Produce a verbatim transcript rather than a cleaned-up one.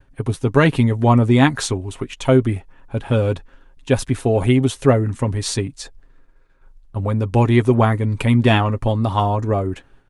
It was the breaking of one of the axles which Toby had heard just before he was thrown from his seat, and when the body of the waggon came down upon the hard road.